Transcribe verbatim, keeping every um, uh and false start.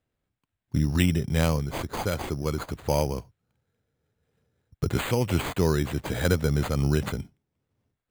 We read it now in the success of what is to follow. But the soldier's story that's ahead of him is unwritten.